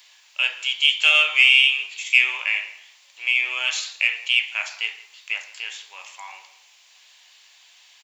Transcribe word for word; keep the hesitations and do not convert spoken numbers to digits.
a digital weighing scale and numerous empty plastic baskets were found.